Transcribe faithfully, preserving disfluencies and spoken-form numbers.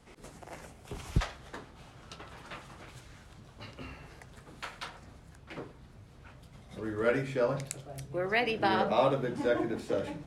Are we ready, Shelley? We're ready, Bob. We're out of executive session.